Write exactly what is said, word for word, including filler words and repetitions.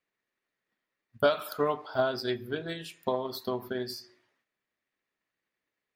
Bugthorpe has a village post office.